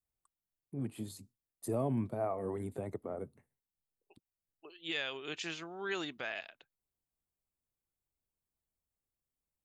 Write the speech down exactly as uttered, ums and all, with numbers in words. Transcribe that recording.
which is dumb power when you think about it. Yeah, which is really bad.